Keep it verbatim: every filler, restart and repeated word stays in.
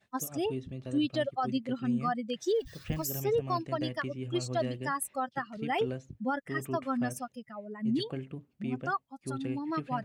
कसले ट्विटर अधिग्रहण गरेदेखि कसरी कम्पनीका उत्कृष्ट विकासकर्ताहरूलाई बर्खास्त गर्न सकेका होलान् नि? म त अचम्ममा परेँ।